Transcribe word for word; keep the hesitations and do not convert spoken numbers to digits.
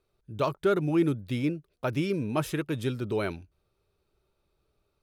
doctor معین الدین قدیم مشرق جلد دوئم